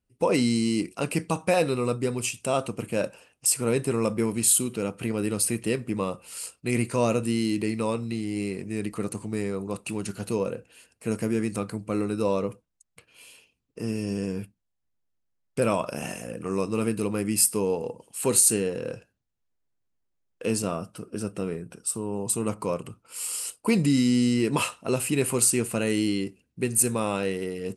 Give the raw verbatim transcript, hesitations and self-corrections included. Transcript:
Poi anche Papin non l'abbiamo citato perché sicuramente non l'abbiamo vissuto, era prima dei nostri tempi, ma nei ricordi dei nonni viene ricordato come un ottimo giocatore. Credo che abbia vinto anche un pallone d'oro. Eh, Però eh, non, lo- non avendolo mai visto, forse esatto, esattamente, sono, sono d'accordo. Quindi, ma alla fine forse io farei Benzema e